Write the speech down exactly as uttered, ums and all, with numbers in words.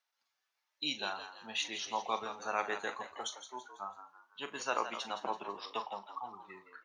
Ile, myślisz, mogłabym zarabiać jako prostytutka, żeby zarobić na podróż dokądkolwiek?